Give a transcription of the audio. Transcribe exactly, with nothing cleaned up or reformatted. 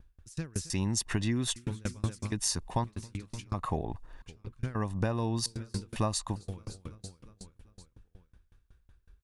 Saracens produced from their baskets a quantity of charcoal, a pair of bellows, and a flask of oil.